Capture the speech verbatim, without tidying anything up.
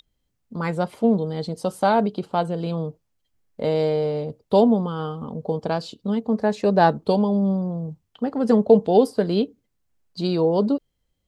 mais a fundo, né? A gente só sabe que faz ali um, eh, toma uma, um contraste, não é contraste iodado, toma um, como é que eu vou dizer, um composto ali de iodo